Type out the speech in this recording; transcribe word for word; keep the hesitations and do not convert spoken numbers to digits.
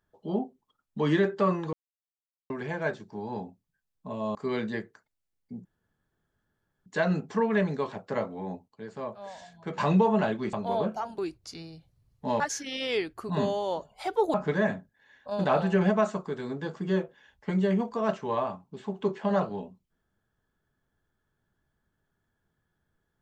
고 뭐 이랬던 걸로 해 가지고 어 그걸 이제 짠 프로그램인 것 같더라고. 그래서 그 어어. 방법은 알고 있어, 어, 방법을? 방법 있지. 어. 사실 응. 그거 해보고, 아, 그래? 어, 나도 좀 어, 해봤었거든. 근데 그게 굉장히 효과가 좋아. 속도 어. 편하고.